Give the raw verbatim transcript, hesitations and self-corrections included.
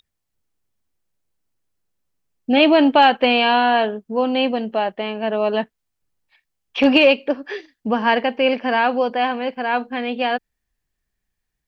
नहीं बन पाते हैं यार, वो नहीं बन पाते हैं घर वाला। क्योंकि एक तो बाहर का तेल खराब होता है, हमें खराब खाने की आदत।